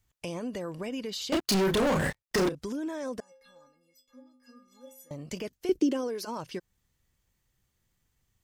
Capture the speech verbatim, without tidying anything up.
And they're ready to ship to your door. Go to Blue Nile dot com and use promo code LISTEN to get fifty dollars off your